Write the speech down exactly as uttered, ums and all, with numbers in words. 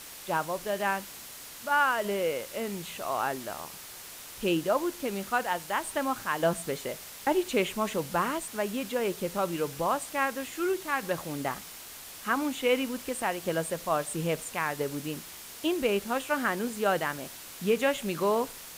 جواب دادند بله انشاءالله. پیدا بود که میخواد از دست ما خلاص بشه، ولی چشماشو بست و یه جای کتابی رو باز کرد و شروع کرد به خوندن. همون شعری بود که سر کلاس فارسی حفظ کرده بودیم. این بیتهاش رو هنوز یادمه. یه جاش میگفت